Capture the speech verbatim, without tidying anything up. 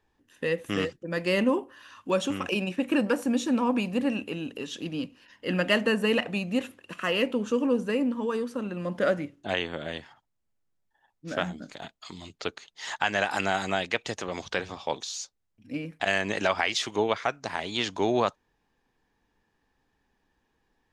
في في امم. في مجاله، واشوف امم. يعني فكره، بس مش ان هو بيدير ال... ال... يعني المجال ده ازاي، لا بيدير حياته وشغله ازاي ان هو يوصل للمنطقه دي. ايوه ايوه، فاهمك. آه، منطقي. انا لا، انا انا اجابتي هتبقى مختلفه خالص. ايه. انا لو هعيش جوه حد، هعيش جوه